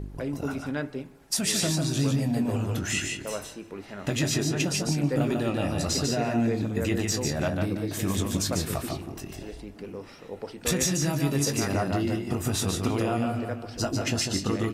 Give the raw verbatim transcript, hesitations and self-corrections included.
Hay un condicionante, což samozřejmě nemohl tušit. Takže se zúčastnil pravidelného zasedání vědecké rady filozofické fakulty. Předseda vědecké rady profesor Trojan za účasti